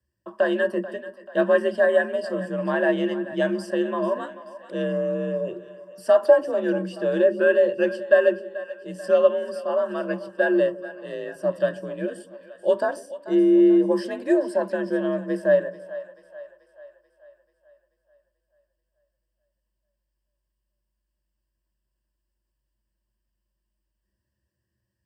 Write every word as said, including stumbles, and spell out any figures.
Hatta inat etti. Yapay zekayı yenmeye çalışıyorum. Hala yeni, yenmiş sayılmam ama ee, satranç oynuyorum işte öyle. Böyle rakiplerle e, sıralamamız falan var. Rakiplerle e, satranç oynuyoruz. O tarz. E, hoşuna gidiyor mu satranç oynamak vesaire?